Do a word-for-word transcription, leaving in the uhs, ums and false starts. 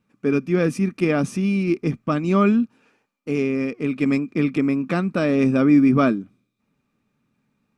Pero te iba a decir que así español, eh, el que me, el que me encanta es David Bisbal.